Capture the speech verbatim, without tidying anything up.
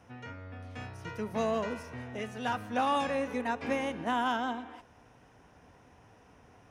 Si tu voz es la flor de una pena,